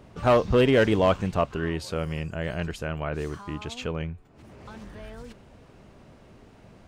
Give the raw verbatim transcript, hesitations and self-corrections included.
Pal Palladi already locked in top three, so I mean, I, I understand why they would be just chilling.